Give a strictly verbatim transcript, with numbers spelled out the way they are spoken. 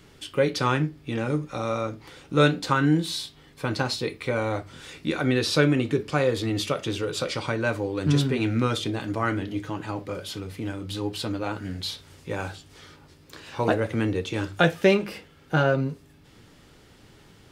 It's a great time, you know, uh, learnt tons, fantastic. Uh, yeah, I mean, there's so many good players and instructors are at such a high level, and just mm. being immersed in that environment, you can't help but sort of, you know, absorb some of that, and yeah, wholly I, recommended, yeah. I think... Um,